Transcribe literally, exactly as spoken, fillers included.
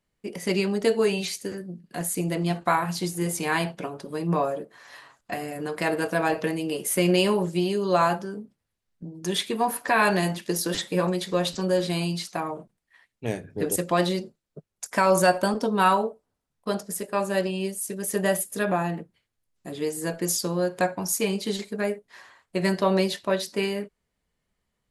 Seria muito egoísta, assim, da minha parte, dizer assim, ai, pronto, vou embora. É, não quero dar trabalho para ninguém, sem nem ouvir o lado dos que vão ficar, né? De pessoas que realmente gostam da gente e tal. É, Porque verdade. você pode causar tanto mal quanto você causaria se você desse trabalho. Às vezes a pessoa está consciente de que vai, eventualmente pode ter